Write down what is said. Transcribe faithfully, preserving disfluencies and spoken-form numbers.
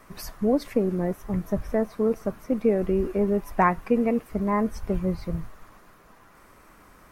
Its most famous and successful subsidiary is its banking and finance division.